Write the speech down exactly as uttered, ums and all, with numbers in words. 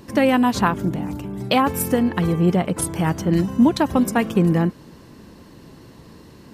Doktor Jana Scharfenberg, Ärztin, Ayurveda-Expertin, Mutter von zwei Kindern